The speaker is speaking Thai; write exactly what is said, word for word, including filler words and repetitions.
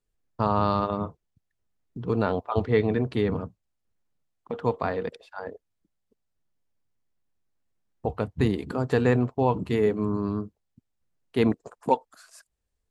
อ่าดูหนังฟังเพลงเล่นเกมครับก็ทั่วไปเลยใช่ปกติก็จะเล่นพวกเกมเกมพวก